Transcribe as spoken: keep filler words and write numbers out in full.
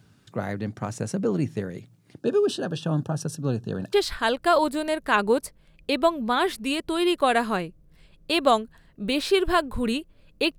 described in processability theory. Maybe we should have a show on processability theory. বেশ হালকা ওজনের কাগজ এবং বাঁশ দিয়ে তৈরি করা হয় এবং বেশিরভাগ ঘুড়ি